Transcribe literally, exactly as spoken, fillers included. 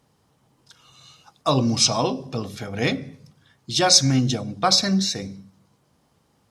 El mussol, pel febrer, ja es menja un pa sencer.